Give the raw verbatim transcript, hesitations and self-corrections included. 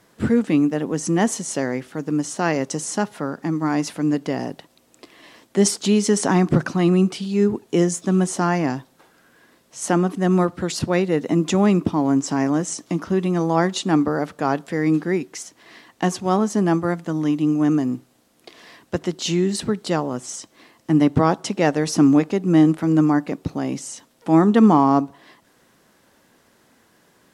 proving that it was necessary for the Messiah to suffer and rise from the dead. This Jesus I am proclaiming to you is the Messiah." Some of them were persuaded and joined Paul and Silas, including a large number of God-fearing Greeks, as well as a number of the leading women. But the Jews were jealous, and they brought together some wicked men from the marketplace, formed a mob,